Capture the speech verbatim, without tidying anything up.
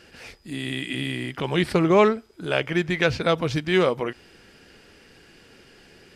Y, y como hizo el gol, la crítica será positiva porque